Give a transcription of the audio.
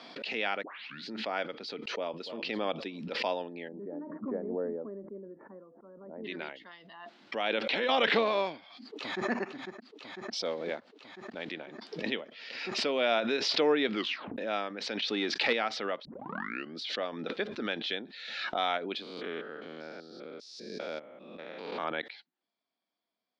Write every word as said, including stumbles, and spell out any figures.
Chaotic season five, episode twelve. This one came out the the following year in Jan- January of ninety-nine. Bride of Chaotica. So yeah, ninety-nine. Anyway, so uh, the story of this um, essentially is chaos erupts from the fifth dimension, uh, which is uh, uh, demonic.